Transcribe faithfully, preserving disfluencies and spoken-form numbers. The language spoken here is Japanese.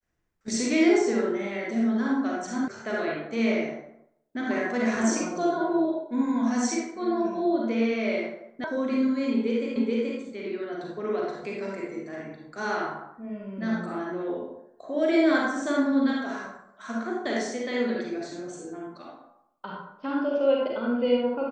不思議ですよね。でもなんかちゃんと方がいて、なんかやっぱり端っこの方、うん、端っこの方で、氷の上に出て、出てきてるようなところは溶けかけてたりとか、うん。なんかあの、氷の厚さもなんかは測ったりしてたような気がします、なんか。あ、ちゃんとそうやって安全を確